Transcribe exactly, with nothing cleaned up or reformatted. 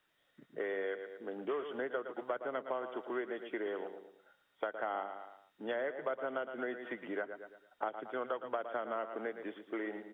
eh mendo suneta kubatana kwa chokwe ne chirevo saka nyaya yekubatana tinoitsigira asi tinoda kubatana kune discipline